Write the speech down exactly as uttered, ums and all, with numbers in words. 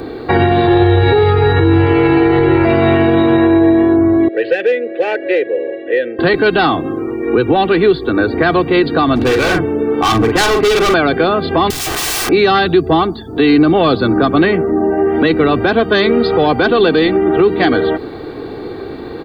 Presenting Clark Gable in Take Her Down, with Walter Houston as Cavalcade's commentator on the Cavalcade of America, sponsored E I DuPont de Nemours and Company, maker of better things for better living through chemistry.